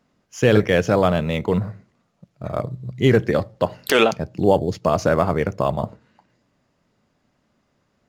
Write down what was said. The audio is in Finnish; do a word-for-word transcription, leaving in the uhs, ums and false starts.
selkeä sellainen niin kuin, ä, irtiotto, Kyllä. että luovuus pääsee vähän virtaamaan.